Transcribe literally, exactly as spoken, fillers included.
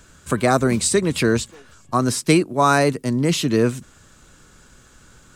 for gathering signatures on the statewide initiative